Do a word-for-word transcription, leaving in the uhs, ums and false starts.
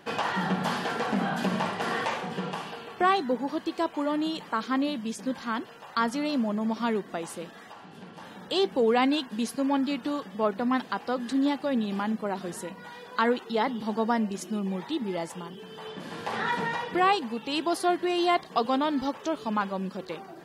প্ৰায় বহু শতিকা পুৰণি তাহানিৰ বিষ্ণু থান আজিৰ এই মনোমোহা ৰূপ পাইছে। এই পৌৰাণিক বিষ্ণু মন্দিৰটো বৰ্তমান আটক ধুনীয়াকৈ নিৰ্মাণ কৰা হৈছে আৰু ইয়াত ভগৱান বিষ্ণুৰ মূৰ্তি বিৰাজমান। প্ৰায় গোটেই বছৰটোৱে ইয়াত অগণন ভক্তৰ সমাগম ঘটে।